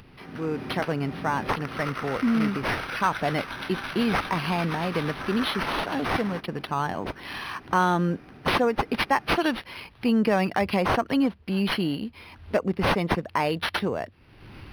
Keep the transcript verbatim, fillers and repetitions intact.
were travelling in France and a friend bought mm. me this cup, and it, it is a handmade, and the finish is so similar to the tiles. Um, so it's it's that sort of thing going, okay, something of beauty but with a sense of age to it.